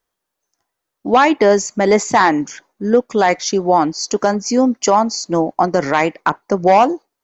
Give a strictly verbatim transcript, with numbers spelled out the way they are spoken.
Why does Melisandre look like she wants to consume Jon Snow on the ride up the wall?